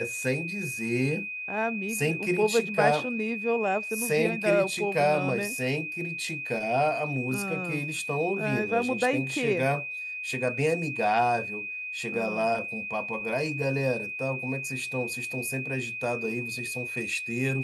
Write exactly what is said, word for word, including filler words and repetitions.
sem dizer, Ah, amigo, sem o povo é de baixo criticar, nível lá. Você não viu sem ainda o povo, criticar, não, mas né? sem criticar a música que Ah, eles estão ah, ouvindo. A vai gente mudar em tem que quê? chegar, chegar bem amigável, chegar Ah, lá com um papo agradável. Aí, galera, tal, como é que vocês estão? Vocês estão sempre agitados aí, vocês são festeiros.